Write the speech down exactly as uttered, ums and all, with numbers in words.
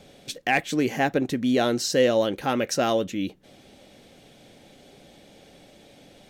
actually happened to be on sale on Comixology.